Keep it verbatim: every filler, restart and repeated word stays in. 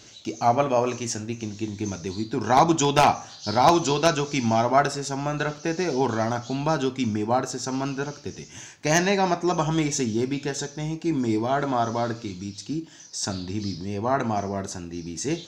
कि आवल बावल की संधि किन किन के मध्य हुई। तो राव जोधा, राव जोधा जो कि मारवाड़ से संबंध रखते थे और राणा कुंभा जो कि मेवाड़ से संबंध रखते थे। कहने का मतलब हम इसे ये भी कह सकते हैं कि मेवाड़ मारवाड़ के बीच की संधि भी, मेवाड़ मारवाड़ संधि भी से